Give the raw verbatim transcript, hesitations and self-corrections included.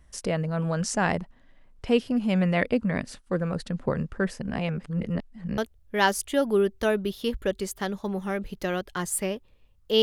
standing on one side, taking him in their ignorance for the most important person. I am ৰাষ্ট্ৰীয় গুৰুত্বৰ বিশেষ প্ৰতিষ্ঠানসমূহৰ ভিতৰত আছে